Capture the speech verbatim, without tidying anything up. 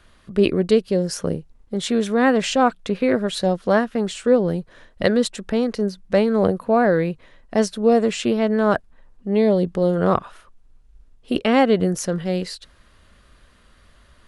beat ridiculously, and she was rather shocked to hear herself laughing shrilly at Mister Panton's banal inquiry as to whether she had not nearly blown off. He added in some haste,